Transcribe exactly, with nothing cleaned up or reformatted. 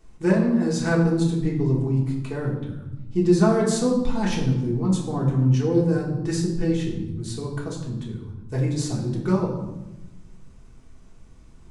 Then, as happens to people of weak character, he desired so passionately once more to enjoy that dissipation he was so accustomed to that he decided to go.